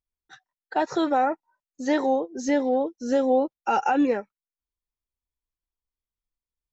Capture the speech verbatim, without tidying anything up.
quatre-vingts, zéro zéro zéro à Amiens